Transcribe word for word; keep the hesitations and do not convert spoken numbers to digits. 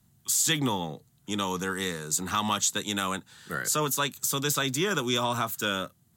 signal, you know, there is and how much that, you know, and right. so it's like, so this idea that we all have to